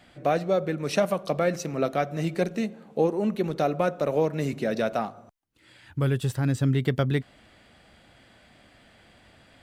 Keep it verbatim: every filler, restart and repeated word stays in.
भाजपा बिलमुशाफक कबाइल से मुलाकात नहीं करती और उनके मुतालबात पर गौर नहीं किया जाता। बलूचिस्तान असम्बली के पब्लिक